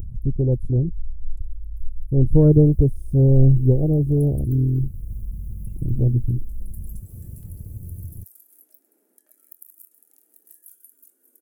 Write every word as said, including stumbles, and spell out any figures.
Spekulation. Wenn man vorher denkt, dass äh, ja oder so an... Ja, bitte.